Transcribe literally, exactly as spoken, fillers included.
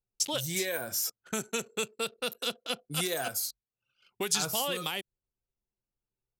Slipped. Yes. Yes. Which is I probably slipped. my